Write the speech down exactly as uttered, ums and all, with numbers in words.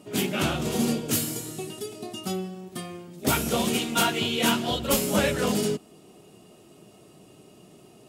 Cuando invadía otro pueblo.